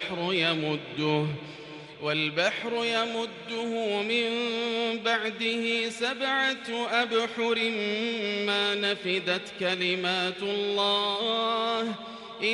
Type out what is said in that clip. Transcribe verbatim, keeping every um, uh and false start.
يمده والبحر يمده من بعده سبعة أبحر ما نفدت كلمات الله